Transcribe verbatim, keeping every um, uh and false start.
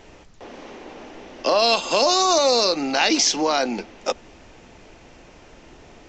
Oh, nice one.